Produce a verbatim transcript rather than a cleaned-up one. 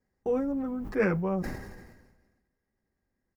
โอ๊ยทำไมมันเจ็บอ่ะ